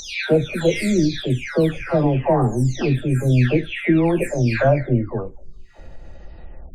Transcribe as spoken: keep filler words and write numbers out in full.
Just to the east is Stokes Tunnel Farm, which is in Bitchfield and Barkington.